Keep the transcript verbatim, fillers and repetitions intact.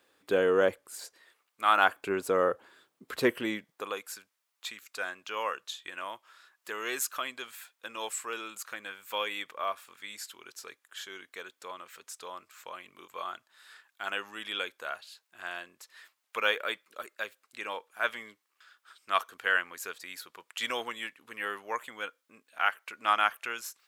directs non-actors, or particularly the likes of Chief Dan George, you know, there is kind of a No Frills kind of vibe off of Eastwood. It's like, should it get it done? If it's done, fine, move on. And I really like that. And but I, I, I, I you know, having not comparing myself to Eastwood, but do you know when you when you're working with actor non-actors,